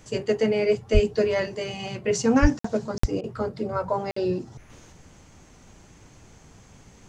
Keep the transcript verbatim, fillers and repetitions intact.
siente tener este historial de presión alta, pues continúa con el